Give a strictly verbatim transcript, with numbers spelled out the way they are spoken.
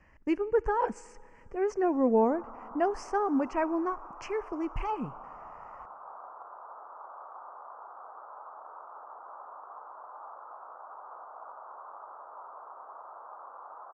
Leave him with us. There is no reward, no sum which I will not cheerfully pay.